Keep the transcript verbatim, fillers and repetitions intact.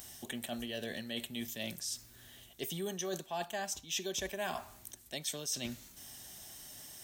can come together and make new things. If you enjoyed the podcast, you should go check it out. Thanks for listening.